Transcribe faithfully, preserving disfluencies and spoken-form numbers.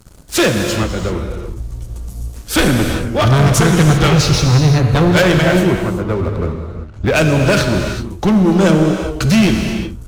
فهمت شنو معناتها دولة؟ فهمت واحد فهمت ما تعرفش شنو معناها الدولة؟ اي ما يعرفوش معناتها دولة قبل، لأنهم دخلوا كل ما هو قديم